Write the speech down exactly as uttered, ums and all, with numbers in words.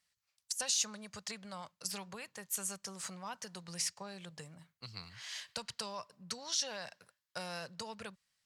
Все, що мені потрібно зробити, це зателефонувати до близької людини. Угу. Тобто дуже е, добре